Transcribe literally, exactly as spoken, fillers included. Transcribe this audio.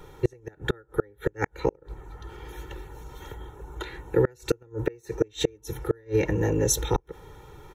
using that dark gray for that color. The rest of them are basically shades of gray, and then this pop